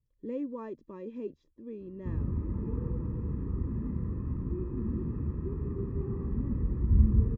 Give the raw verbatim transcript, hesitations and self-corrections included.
Lay white by H three now.